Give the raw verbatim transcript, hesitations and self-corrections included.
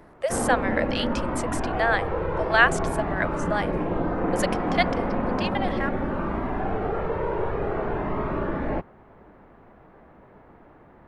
This summer of eighteen sixty-nine, the last summer of his life, was a contented and even a happy